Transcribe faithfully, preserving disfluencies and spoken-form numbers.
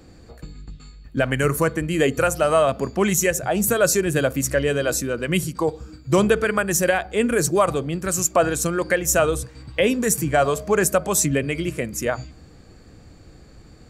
La menor fue atendida y trasladada por policías a instalaciones de la Fiscalía de la Ciudad de México, donde permanecerá en resguardo mientras sus padres son localizados e investigados por esta posible negligencia.